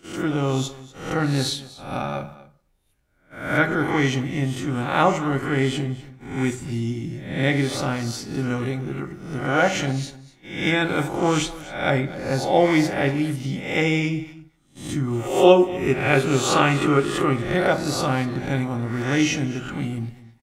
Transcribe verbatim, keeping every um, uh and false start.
for those, turn this uh, vector equation into an algebra equation with the negative signs denoting the, the directions. And of course, I, as always, I leave the A to float. It has no sign to it. It's going to pick up the sign depending on the relation between